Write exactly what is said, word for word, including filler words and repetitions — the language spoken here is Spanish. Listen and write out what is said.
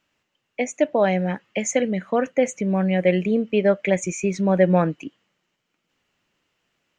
Este poema es el mejor testimonio del límpido clasicismo de Monti.